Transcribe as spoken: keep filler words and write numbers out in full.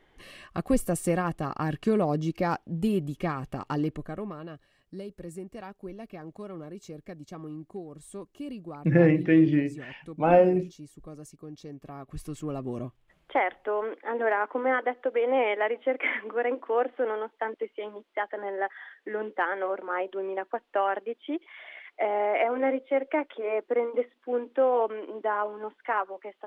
A questa serata archeologica dedicata all'epoca romana lei presenterà quella che è ancora una ricerca, diciamo, in corso che riguarda eh, il Lisiotto. Puoi dirci su cosa si concentra questo suo lavoro? Certo, allora come ha detto bene la ricerca è ancora in corso nonostante sia iniziata nel lontano ormai duemilaquattordici. Eh, è una ricerca che prende spunto da uno scavo che è